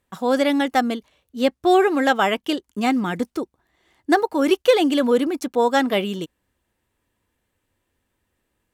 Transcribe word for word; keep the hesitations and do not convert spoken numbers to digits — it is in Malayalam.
സഹോദരങ്ങൾ തമ്മിൽ എപ്പോഴുമുള്ള വഴക്കിൽ ഞാൻ മടുത്തു. നമുക്ക് ഒരിക്കലെങ്കിലും ഒരുമിച്ച് പോകാൻ കഴിയില്ലേ?